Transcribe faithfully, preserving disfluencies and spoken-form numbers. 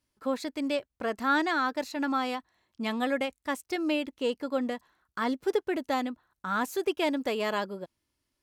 ആഘോഷത്തിൻറെ പ്രധാന ആകർഷണമായ ഞങ്ങളുടെ custom made cake കൊണ്ട് അത്ഭുതപ്പെടുത്താനും ആസ്വദിക്കാനും തയ്യാറാകുക.